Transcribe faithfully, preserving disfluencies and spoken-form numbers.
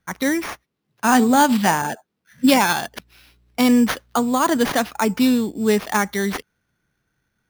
actors. I love that. Yeah, and a lot of the stuff I do with actors